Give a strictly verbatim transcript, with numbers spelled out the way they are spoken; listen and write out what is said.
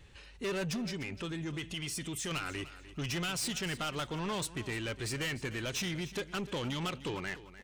e il raggiungimento degli obiettivi istituzionali. Luigi Massi ce ne parla con un ospite, il presidente della Civit, Antonio Martone.